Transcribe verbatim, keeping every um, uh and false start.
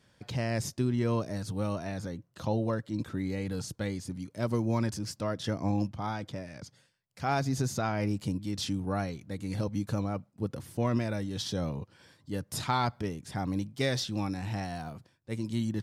Cast studio as well as a co-working creative space. If you ever wanted to start your own podcast, Kazi Society can get you right. They can help you come up with the format of your show, your topics, how many guests you want to have. They can give you the